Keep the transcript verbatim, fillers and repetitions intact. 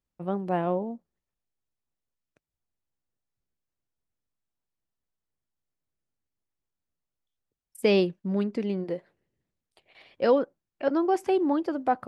Vandal. Sei, muito linda. Eu, eu não gostei muito do pacote.